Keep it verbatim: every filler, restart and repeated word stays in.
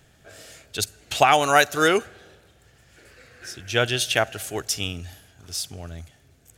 Just plowing right through. So Judges chapter fourteen this morning.